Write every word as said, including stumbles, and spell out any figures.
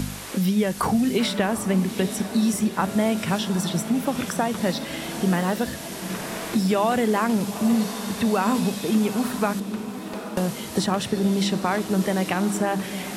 Wie cool ist das, wenn du plötzlich easy abnehmen kannst? Und das ist, was du vorher gesagt hast. Ich meine einfach, jahrelang, ich, du auch, irgendwie aufgewachsen, der Schauspielerin Mischa Barton und dann eine ganze